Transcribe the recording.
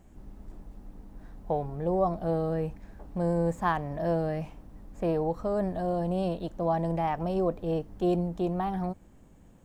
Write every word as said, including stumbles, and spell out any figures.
ผมร่วงเอ่ยมือสั่นเอ่ยสิวขึ้นเอ่ยนี่อีกตัวหนึ่งแดกไม่หยุดอีกกินกินแม่งทั้ง